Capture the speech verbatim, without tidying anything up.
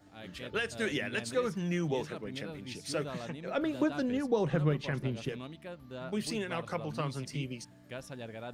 Let's do it. Yeah, let's go with new World Heavyweight Championship. So, I mean, with the new World Heavyweight Championship, we've seen it now a couple times on T V.